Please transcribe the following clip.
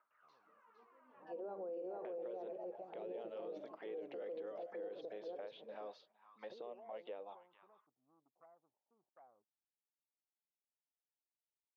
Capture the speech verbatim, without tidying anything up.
Galliano is the creative director of aerospace fashion house Maison Margiela.